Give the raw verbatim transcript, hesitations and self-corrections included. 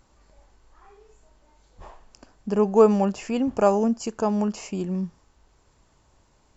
другой мультфильм про лунтика мультфильм